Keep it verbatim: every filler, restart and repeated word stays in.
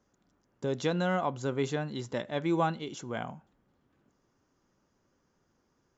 The general observation is that everyone aged well.